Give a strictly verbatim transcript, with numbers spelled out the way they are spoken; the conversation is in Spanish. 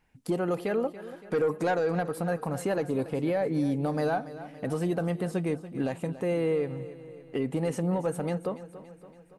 quiero elogiarlo, pero claro, es una persona desconocida la que elogiaría y no me da. Entonces yo también pienso que la gente eh, tiene ese mismo pensamiento